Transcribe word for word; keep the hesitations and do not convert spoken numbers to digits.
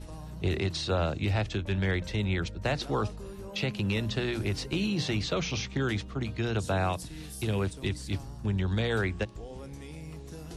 It, it's uh, you have to have been married ten years, but that's worth checking into. It's easy. Social Security is pretty good about, you know, if, if, if when you're married, that